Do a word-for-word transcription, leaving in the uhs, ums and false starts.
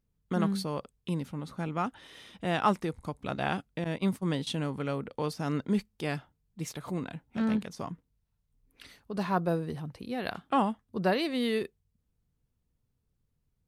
Men mm. också inifrån oss själva. Eh, alltid uppkopplade. Eh, information overload. Och sen mycket distraktioner. Helt mm. enkelt så. Och det här behöver vi hantera. Ja. Och där är vi ju